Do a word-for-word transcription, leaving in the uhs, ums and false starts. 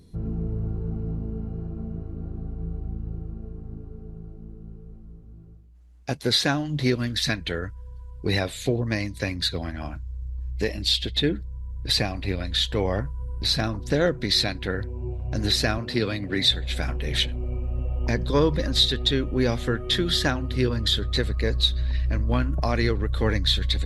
At the Sound Healing Center, we have four main things going on: the Institute, the Sound Healing Store, the Sound Therapy Center, and the Sound Healing Research Foundation. At Globe Institute, we offer two sound healing certificates and one audio recording certificate.